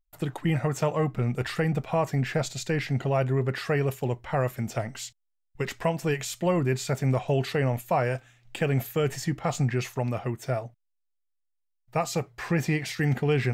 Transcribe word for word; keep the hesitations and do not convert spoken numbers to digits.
After the Queen Hotel opened, a train departing Chester Station collided with a trailer full of paraffin tanks, which promptly exploded, setting the whole train on fire, killing thirty-two passengers from the hotel. That's a pretty extreme collision,